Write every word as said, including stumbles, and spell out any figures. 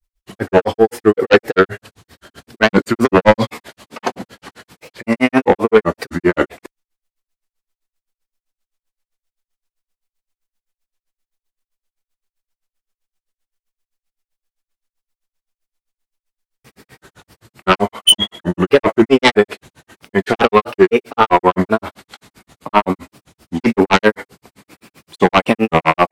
I drilled a hole through it right there, ran it through the wall, and all the way up to the edge. Now, I'm going to get up in the attic and try to lock the eight foul. I'm going to um, lead the wire so I can uh,